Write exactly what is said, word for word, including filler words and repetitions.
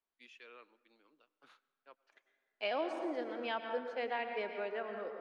Bir işe yarar mı bilmiyorum da yaptık. E olsun canım, yaptığım şeyler diye böyle onu